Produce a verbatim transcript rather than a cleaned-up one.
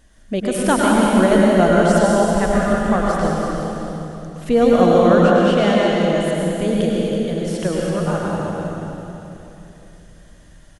Make a stuffing of bread, butter, salt, pepper, and parsley. Fill a large shandy glass and bake it in a stove or oven.